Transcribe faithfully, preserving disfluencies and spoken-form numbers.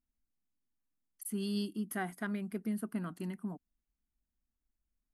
Sí, y sabes también que pienso que no tiene como